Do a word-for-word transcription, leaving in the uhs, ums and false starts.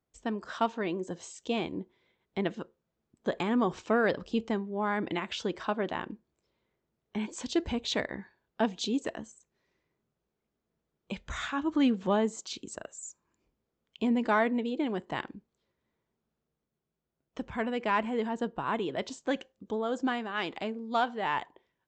them coverings of skin and of the animal fur that will keep them warm and actually cover them. And it's such a picture of Jesus. It probably was Jesus in the Garden of Eden with them. The part of the Godhead who has a body, that just like blows my mind. I love that